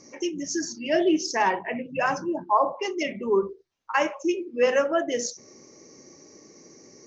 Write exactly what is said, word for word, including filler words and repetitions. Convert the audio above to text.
I think this is really sad. And if you ask me, how can they do it? I think wherever they